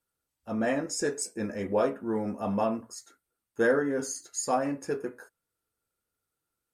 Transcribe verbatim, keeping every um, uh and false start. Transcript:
A man sits in a white room amongst various scientific